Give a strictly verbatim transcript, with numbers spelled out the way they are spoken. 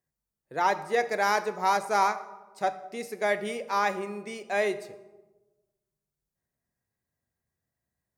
राज्यक राजभाषा छत्तीसगढ़ी आ हिन्दी अछि।